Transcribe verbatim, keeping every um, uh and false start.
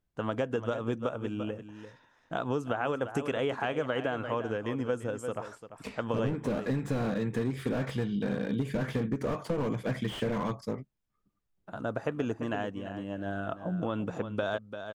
طب ما اجدد بقى بيض بقى بال لا، بص بحاول ابتكر اي حاجه بعيده عن الحوار ده لاني بزهق الصراحه. بحب طب اغير. انت انت انت ليك في الاكل ال- ليك في اكل البيت اكتر ولا في اكل الشارع اكتر؟ انا بحب الاتنين عادي يعني، انا عموما بحب